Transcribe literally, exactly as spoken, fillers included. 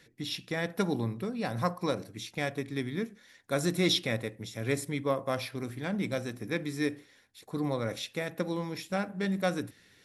bir şikayette bulundu. Yani haklıları tabii şikayet edilebilir. Gazeteye şikayet etmişler. Resmi ba- başvuru falan değil. Gazetede bizi kurum olarak şikayette bulunmuşlar. Beni gazete